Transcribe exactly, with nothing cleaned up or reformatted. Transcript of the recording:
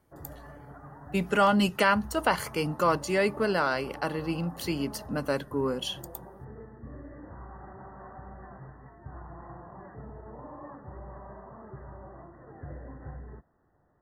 Bu bron i gant o fechgyn godi o'u gwelyau ar yr un pryd, meddai'r gŵr.